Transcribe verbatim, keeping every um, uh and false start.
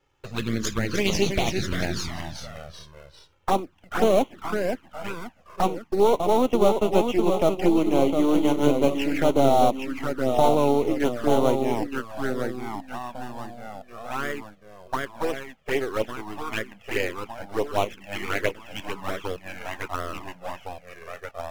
Ligaments are crazy. Back is a mess. Um, Chris, Chris, um, what, what were the wrestlers that you looked up to when uh, you were younger that you try to, uh, try to follow in your career right now? In your career right now. I, my first favorite wrestler was Magnum T A. I grew up watching him, and I got to see him wrestle.